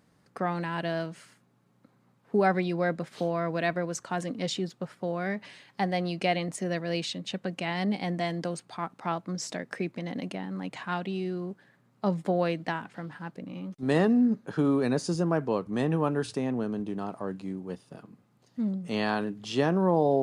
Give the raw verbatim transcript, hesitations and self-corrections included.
grown out of whoever you were before, whatever was causing issues before, and then you get into the relationship again, and then those po- problems start creeping in again. Like, how do you avoid that from happening? Men who, and this is in my book, men who understand women do not argue with them. Hmm. And general